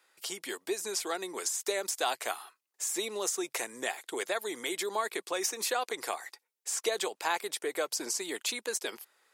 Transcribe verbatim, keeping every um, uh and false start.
Keep your business running with Stamps dot com. Seamlessly connect with every major marketplace and shopping cart. Schedule package pickups and see your cheapest and